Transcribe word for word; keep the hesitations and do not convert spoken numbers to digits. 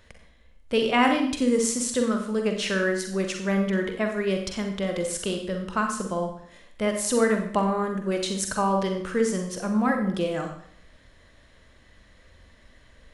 They added to the system of ligatures which rendered every attempt at escape impossible, that sort of bond which is called in prisons a martingale.